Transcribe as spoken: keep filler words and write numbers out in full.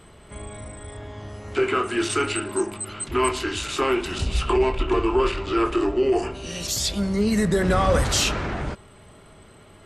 Take out the Ascension Group. Nazis, scientists, co-opted by the Russians after the war. Yes, he needed their knowledge.